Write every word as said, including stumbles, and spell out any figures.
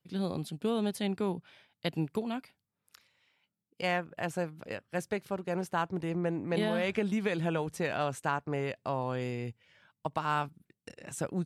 virkeligheden, som du har været med til at indgå, er den god nok? Ja, altså respekt for, at du gerne vil starte med det, men, men yeah. må jeg ikke alligevel have lov til at starte med at, øh, at bare altså, ud,